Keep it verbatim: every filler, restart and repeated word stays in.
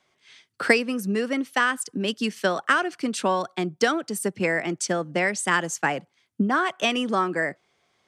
Cravings move in fast, make you feel out of control, and don't disappear until they're satisfied. Not any longer.